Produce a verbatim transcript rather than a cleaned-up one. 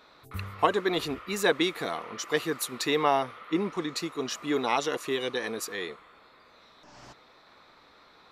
Heute bin ich in Isabeka und spreche zum Thema Innenpolitik und Spionageaffäre der N S A.